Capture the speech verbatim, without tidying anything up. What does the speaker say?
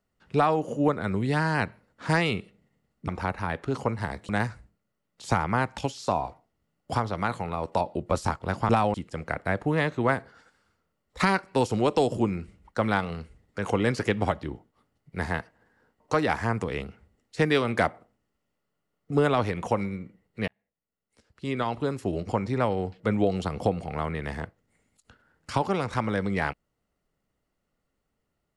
เราควรอนุญาตให้นำท้าทายเพื่อค้นหานะสามารถทดสอบความสามารถของเราต่ออุปสรรคและความเราขีดจำกัดได้พูดง่ายๆคือว่าถ้าตัวสมมติว่าตัวคุณกำลังเป็นคนเล่นสเก็ตบอร์ดอยู่นะฮะก็อย่าห้ามตัวเองเช่นเดียวกันกับเมื่อเราเห็นคนเนี่ยพี่น้องเพื่อนฝูงคนที่เราเป็นวงสังคมของเราเนี่ยนะฮะเขากำลังทำอะไรบางอย่าง